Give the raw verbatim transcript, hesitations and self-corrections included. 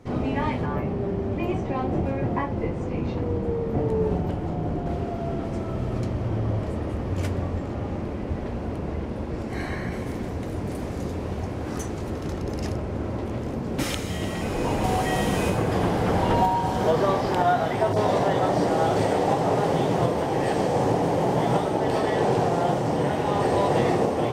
The I line, please transfer at this station.